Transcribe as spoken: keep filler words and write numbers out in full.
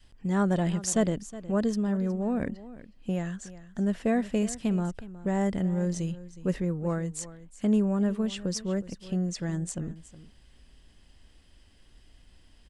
"Now that I have said it, what is my reward?" he asked, and the fair face came up, red and rosy, with rewards, any one of which was worth a king's ransom.